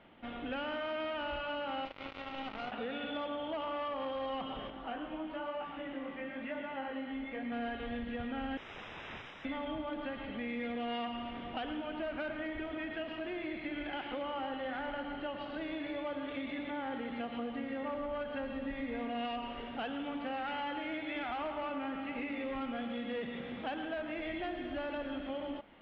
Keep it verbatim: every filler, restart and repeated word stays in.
لا إلا الله المتوحد في الجلال بكمال الجمال وتكبيرا، المتفرد بتصريف الأحوال على التفصيل والإجمال تقديرا وتدبيرا، المتعالي بعظمته ومجده الذي نزل الفرقان